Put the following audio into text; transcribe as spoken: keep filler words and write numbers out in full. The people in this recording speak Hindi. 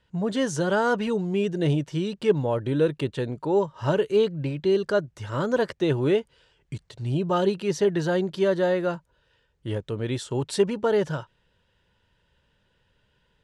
मुझे ज़रा भी उम्मीद नहीं थी कि मॉड्यूलर किचन को हर एक डिटेल का ध्यान रखते हुए इतनी बारीकी से डिज़ाइन किया जाएगा। यह तो मेरी सोच से भी परे था।